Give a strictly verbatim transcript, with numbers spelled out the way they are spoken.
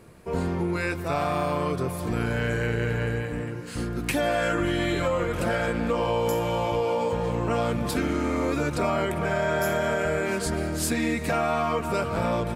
without a flame. Carry your candle, run to the darkness, seek out the help